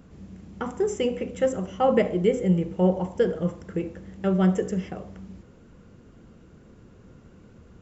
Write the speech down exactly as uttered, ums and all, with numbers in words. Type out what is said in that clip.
after seeing pictures of how bad it is in Nepal after the earthquake I wanted to help